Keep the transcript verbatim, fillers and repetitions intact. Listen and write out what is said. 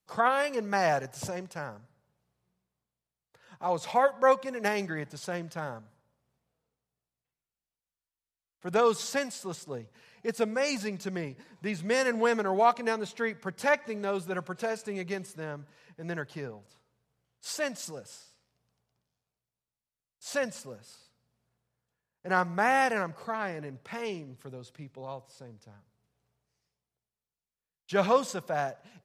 crying and mad at the same time. I was heartbroken and angry at the same time. For those senselessly. It's amazing to me. These men and women are walking down the street protecting those that are protesting against them and then are killed. Senseless. Senseless. And I'm mad and I'm crying in pain for those people all at the same time. Jehoshaphat